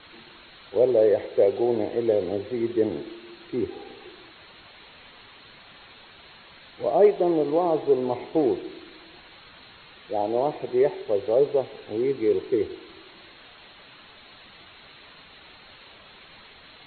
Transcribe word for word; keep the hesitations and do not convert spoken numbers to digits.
ولا يحتاجون إلى مزيد فيه. وأيضا الوعظ المحفوظ، يعني واحد يحفظ عظة ويجي يلقيها.